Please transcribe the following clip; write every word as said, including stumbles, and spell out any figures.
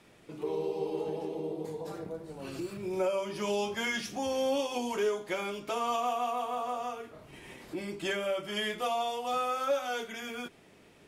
Não julgues por eu cantar que a vida